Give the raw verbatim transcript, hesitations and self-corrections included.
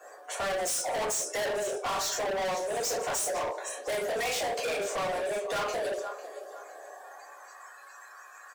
trying to support deadly Austro Wars Music Festival. The information came from a new document